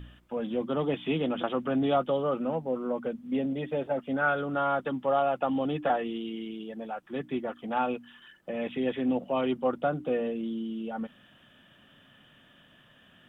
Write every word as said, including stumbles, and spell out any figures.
Pues yo creo que sí, que nos ha sorprendido a todos, ¿no? Por lo que bien dices, al final una temporada tan bonita y en el Athletic, al final eh, sigue siendo un jugador importante y a